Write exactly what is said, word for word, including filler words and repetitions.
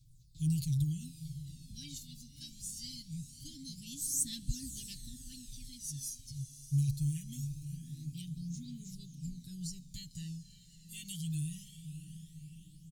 Annick Ardouin. Oui, je vais vous causer du Comoris, symbole de la campagne qui résiste. Marthe M. Bien le bonjour, moi je vais vous causer de Tataille. Et Annie Guinard.